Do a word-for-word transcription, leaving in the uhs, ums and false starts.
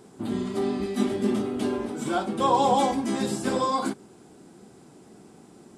Зато весело